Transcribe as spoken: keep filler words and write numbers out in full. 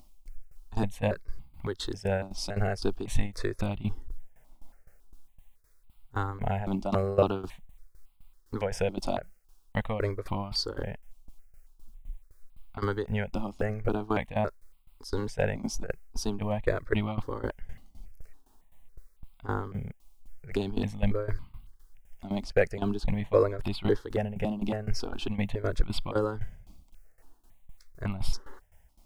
headset, which is a Sennheiser P C two thirty. Um, I haven't done a lot of voiceover type recording before, so I'm a bit new at the whole thing, but I've worked out some settings that seem to work out pretty well for it. Um, the game here is Limbo. I'm expecting I'm just going to be falling off this roof again and again and again, so it shouldn't be too much of a spoiler. Unless